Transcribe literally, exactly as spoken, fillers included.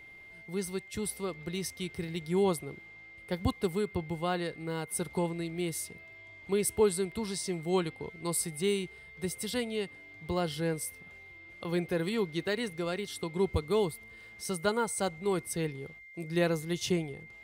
вызвать чувства, близкие к религиозным, как будто вы побывали на церковной мессе. Мы используем ту же символику, но с идеей достижения блаженства. В интервью гитарист говорит, что группа Ghost создана с одной целью – для развлечения.